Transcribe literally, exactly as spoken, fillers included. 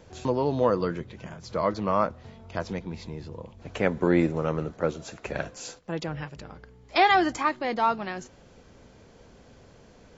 I'm a little more allergic to cats. Dogs I'm not. Cats make me sneeze a little. I can't breathe when I'm in the presence of cats. But I don't have a dog. And I was attacked by a dog when I was